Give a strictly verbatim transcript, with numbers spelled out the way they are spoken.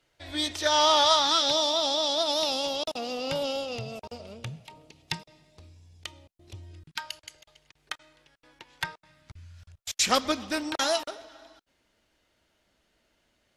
विचार शब्द न